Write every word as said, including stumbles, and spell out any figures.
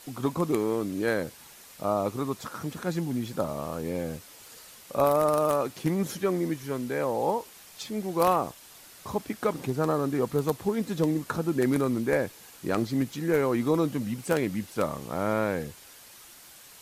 그렇거든. 예. 아, 그래도 참 착하신 분이시다. 예. 아, 김수정 님이 주셨는데요. 친구가 커피값 계산하는데 옆에서 포인트 적립 카드 내밀었는데 양심이 찔려요. 이거는 좀 밉상이에요, 밉상. 아이.